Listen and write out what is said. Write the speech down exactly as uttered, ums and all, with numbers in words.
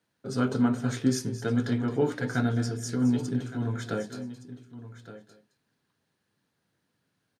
sollte man verschließen, damit der Geruch der Kanalisation nicht in die Wohnung steigt.